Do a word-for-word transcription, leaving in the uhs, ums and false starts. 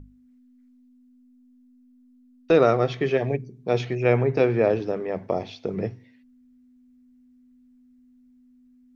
Sei lá, eu acho que já é muito, acho que já é muita viagem da minha parte também.